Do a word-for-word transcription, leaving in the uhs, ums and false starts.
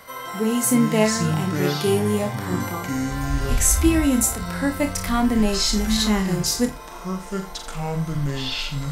Raisinberry and Regalia Purple. Experience the perfect combination of shadows with perfect combination